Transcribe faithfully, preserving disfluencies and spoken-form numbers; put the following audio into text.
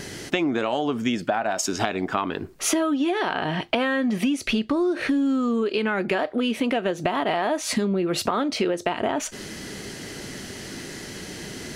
thing that all of these badasses had in common. So yeah, and these people who in our gut we think of as badass, whom we respond to as badass,